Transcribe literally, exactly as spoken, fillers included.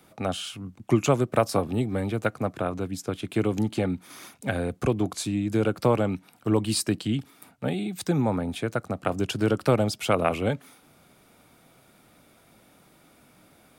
Nasz kluczowy pracownik będzie tak naprawdę w istocie kierownikiem produkcji, dyrektorem logistyki, no i w tym momencie tak naprawdę czy dyrektorem sprzedaży.